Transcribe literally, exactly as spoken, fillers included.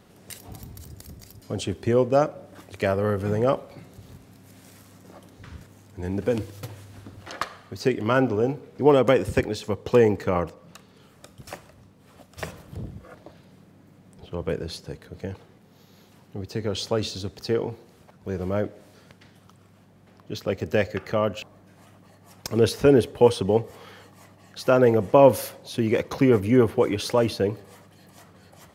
Once you've peeled that, you gather everything up and in the bin. We take your mandolin. You want it about the thickness of a playing card. So about this thick, okay? And we take our slices of potato, lay them out, just like a deck of cards, and as thin as possible, standing above so you get a clear view of what you're slicing.